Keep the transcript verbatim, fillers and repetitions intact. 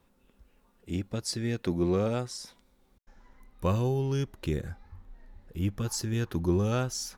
и по цвету глаз, по улыбке и по цвету глаз